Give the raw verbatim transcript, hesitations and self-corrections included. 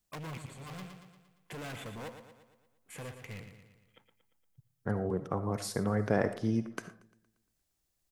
قمر ثلاثة ضوء سنة كام؟ أول قمر صناعي ده أكيد